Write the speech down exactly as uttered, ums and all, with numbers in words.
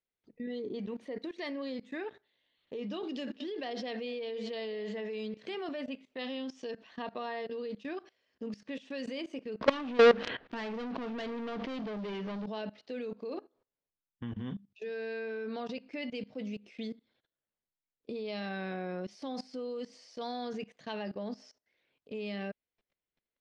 Oui, et donc ça touche la nourriture. Et donc depuis, bah, j'avais j'a j'avais une très mauvaise expérience, heu, par rapport à la nourriture. Donc ce que je faisais, c'est que quand je par exemple, quand je m'alimentais dans des endroits plutôt locaux Mmh mh. je mangeais que des produits cuits et heu, sans sauce, sans extravagance et heu